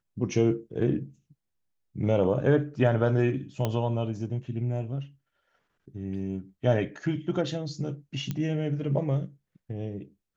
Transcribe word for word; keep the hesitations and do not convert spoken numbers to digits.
Burça, e, merhaba. Evet, yani ben de son zamanlarda izlediğim filmler var. E, Yani kültlük aşamasında bir şey diyemeyebilirim ama e,